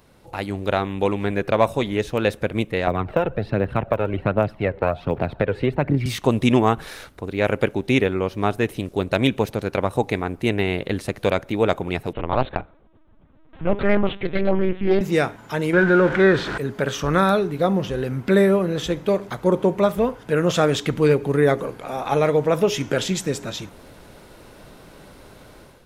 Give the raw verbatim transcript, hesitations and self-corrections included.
Hay un gran volumen de trabajo y eso les permite avanzar pese a dejar paralizadas ciertas obras. Pero si esta crisis continúa, podría repercutir en los más de cincuenta mil puestos de trabajo que mantiene el sector activo en la Comunidad Autónoma Vasca. No creemos que tenga una incidencia a nivel de lo que es el personal, digamos, el empleo en el sector a corto plazo, pero no sabes qué puede ocurrir a, a, a largo plazo si persiste esta situación.